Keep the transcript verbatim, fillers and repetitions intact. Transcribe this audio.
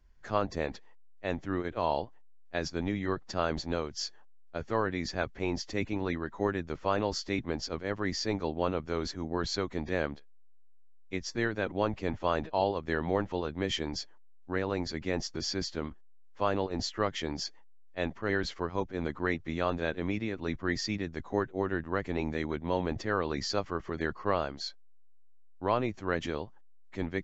content, and through it all, as the New York Times notes, authorities have painstakingly recorded the final statements of every single one of those who were so condemned. It's there that one can find all of their mournful admissions, railings against the system, final instructions, and prayers for hope in the great beyond that immediately preceded the court-ordered reckoning they would momentarily suffer for their crimes. Ronnie Threadgill, convicted